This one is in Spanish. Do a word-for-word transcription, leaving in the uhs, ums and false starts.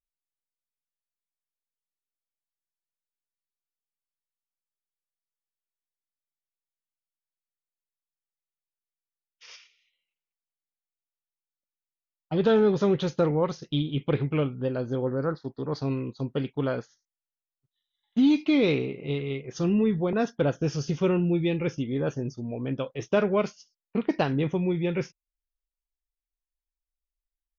A mí también me gusta mucho Star Wars y, y, por ejemplo, de las de Volver al Futuro son, son películas, sí que eh, son muy buenas, pero hasta eso sí fueron muy bien recibidas en su momento. Star Wars creo que también fue muy bien recibida.